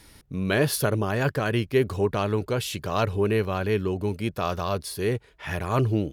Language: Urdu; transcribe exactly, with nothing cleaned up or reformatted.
میں سرمایہ کاری کے گھوٹالوں کا شکار ہونے والے لوگوں کی تعداد سے حیران ہوں۔